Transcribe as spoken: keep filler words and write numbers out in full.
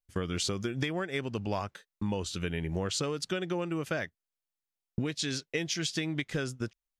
further. So they weren't able to block most of it anymore. So it's going to go into effect, which is interesting because the